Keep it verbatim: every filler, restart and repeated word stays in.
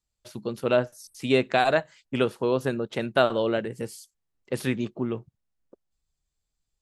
su consola sigue cara y los juegos en ochenta dólares. Es, es ridículo.